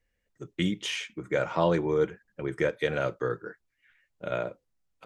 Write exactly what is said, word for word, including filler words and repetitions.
the beach, we've got Hollywood, and we've got In-N-Out Burger. Uh,